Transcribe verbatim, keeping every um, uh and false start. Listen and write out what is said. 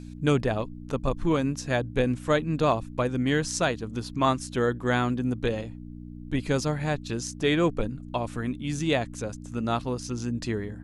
No doubt, the Papuans had been frightened off by the mere sight of this monster aground in the bay, because our hatches stayed open, offering easy access to the Nautilus's interior.